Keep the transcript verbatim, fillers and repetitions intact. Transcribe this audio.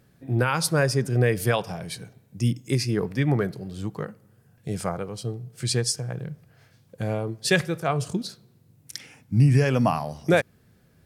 Naast mij zit René Veldhuizen. Die is hier op dit moment onderzoeker. En je vader was een verzetstrijder. Um, zeg ik dat trouwens goed? Niet helemaal. Nee.